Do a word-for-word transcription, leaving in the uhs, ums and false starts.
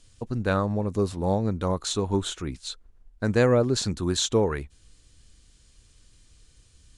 up and down one of those long and dark Soho streets, and there I listened to his story.